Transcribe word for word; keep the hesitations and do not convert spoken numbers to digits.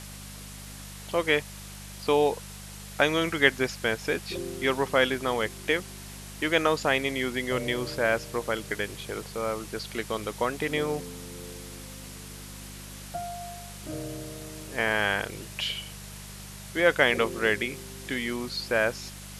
Okay, so I'm going to get this message. Your profile is now active. You can now sign in using your new S A S profile credentials. So I will just click on the continue. And we are kind of ready to use S A S